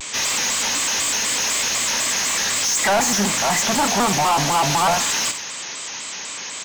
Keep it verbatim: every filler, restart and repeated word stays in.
Скажи, а что такое баба?